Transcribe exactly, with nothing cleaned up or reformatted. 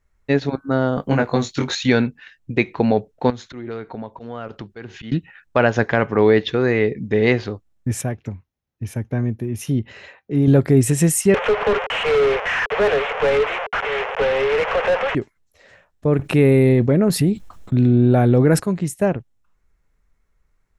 Es una, una construcción de cómo construir o de cómo acomodar tu perfil para sacar provecho de, de eso. Exacto, exactamente. Sí, y lo que dices es cierto porque, bueno, y puede ir, y puede ir en contra tuyo. Porque, bueno, sí, la logras conquistar,